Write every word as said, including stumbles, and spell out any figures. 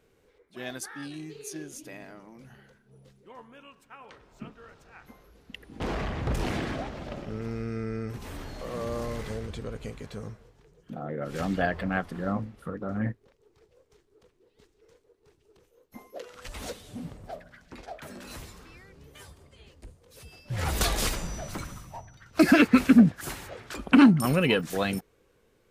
Janus Beads is down. Your middle tower is under attack. Mm, oh, damn, too bad I can't get to him. No, I gotta go. I'm back and I have to go for a die. I'm gonna get blanked.